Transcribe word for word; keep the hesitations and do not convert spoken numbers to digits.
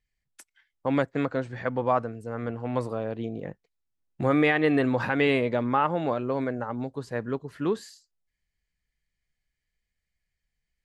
هما الاتنين ما كانوش بيحبوا بعض من زمان، من هما صغيرين يعني. المهم يعني ان المحامي جمعهم وقال لهم ان عمكم سايب لكم فلوس.